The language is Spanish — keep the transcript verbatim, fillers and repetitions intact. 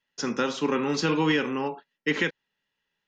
presentar su renuncia al gobierno, ejerció